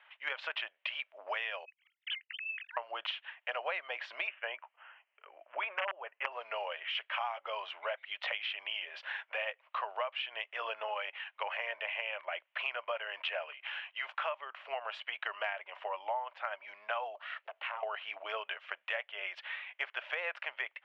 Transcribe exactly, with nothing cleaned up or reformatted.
You have such a deep well, which in a way makes me think we know what Illinois, Chicago's reputation is, that corruption in Illinois go hand to hand like peanut butter and jelly. You've covered former Speaker Madigan for a long time. You know the power he wielded for decades. If the feds convict